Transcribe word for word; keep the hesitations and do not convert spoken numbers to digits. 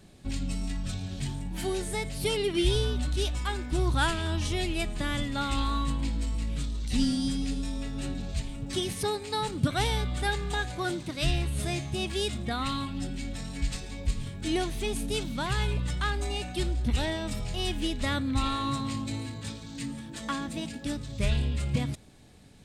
Vous êtes celui qui encourage les talents, qui, qui sont nombreux dans ma contrée, c'est évident. Le festival en est une preuve, évidemment, avec de telles personnes.